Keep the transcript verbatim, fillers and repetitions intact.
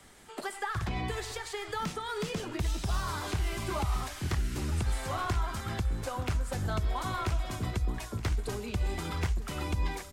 Presta te chercher dans ton lit, n'oublie pas chez toi. Ce soir, dans cet endroit, de ton lit.